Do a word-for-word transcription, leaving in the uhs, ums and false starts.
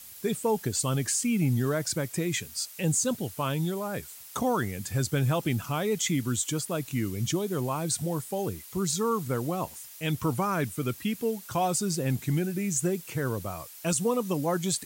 They focus on exceeding your expectations and simplifying your life. Corient has been helping high achievers just like you enjoy their lives more fully, preserve their wealth, and provide for the people, causes, and communities they care about. As one of the largest